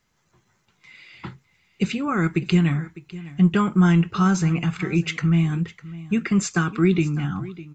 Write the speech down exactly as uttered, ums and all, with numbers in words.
If you are a beginner and don't mind pausing after each command, you can stop reading now.